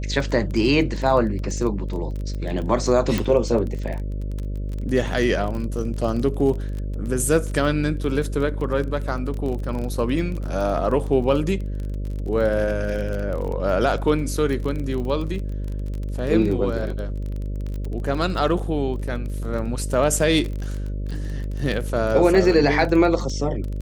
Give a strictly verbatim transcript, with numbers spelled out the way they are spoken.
اكتشفت قد ايه الدفاع هو اللي بيكسبك بطولات. يعني البارسا ضيعت البطوله بسبب الدفاع. دي حقيقه. وانت انتوا عندكم بالذات كمان ان انتوا الليفت باك والرايت باك عندكم كانوا مصابين، اروخو وبالدي و... و... لا كون سوري كوندي وبالدي فاهم و... وكمان اروخو كان في مستوى سيء ف... هو نزل لحد ما اللي خسرنا.